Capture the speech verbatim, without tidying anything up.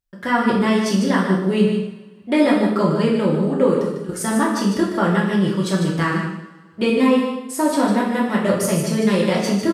Cao hiện nay chính là Hùng Win. Đây là một cổng game nổ hũ đổi thực được ra mắt chính thức vào năm hai nghìn không trăm mười tám. Đến nay, sau tròn năm năm hoạt động, sảnh chơi này đã chính thức